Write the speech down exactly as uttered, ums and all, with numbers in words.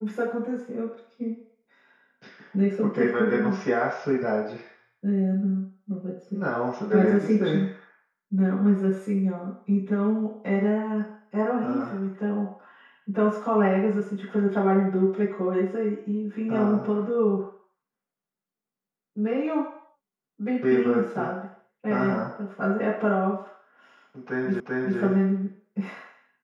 Isso aconteceu porque nem sou Porque ele vai perfil. denunciar a sua idade. É, não, não vai dizer. Não, você Mas deveria assim, dizer. ti- não, mas assim, ó, então era, era horrível. Ah, Então, então os colegas, assim, tinham que fazer trabalho em dupla e coisa, e, e vinha um ah, todo meio bebinho, bêbado. sabe? É, Aham, pra fazer a prova entendi, e, e entendi. fazendo.